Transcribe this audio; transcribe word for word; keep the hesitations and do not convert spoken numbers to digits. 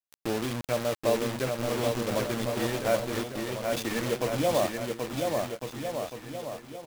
doğru imkanlar sağlayınca sınırlandırmak demek ki her şey her şeyleri yapabiliyor ama yapabiliyor ama yapabiliyor ama